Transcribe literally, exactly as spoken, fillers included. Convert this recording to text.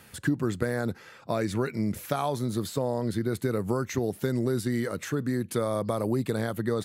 Cooper's band. Uh, he's written thousands of songs. He just did a virtual Thin Lizzy a tribute uh, about a week and a half ago.